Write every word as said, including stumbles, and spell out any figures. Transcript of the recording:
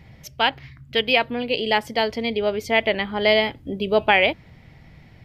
তেজপাত যদি আপোনালোকে ইলাচি দালচেনি দিব বিচাৰে তেনেহলে দিব পাৰে